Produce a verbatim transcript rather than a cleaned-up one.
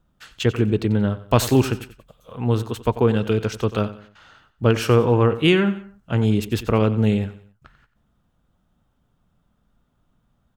человек любит именно послушать музыку спокойно, то это что-то большое over-ear, они есть беспроводные.